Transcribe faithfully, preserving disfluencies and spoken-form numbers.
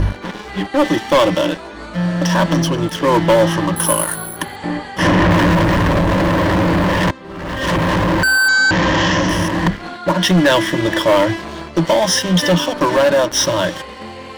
You probably thought about it. What happens when you throw a ball from a car? Watching now from the car, the ball seems to hover right outside.